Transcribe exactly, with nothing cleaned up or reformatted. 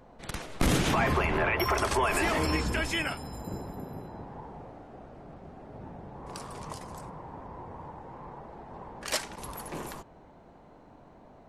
Spy plane ready for deployment.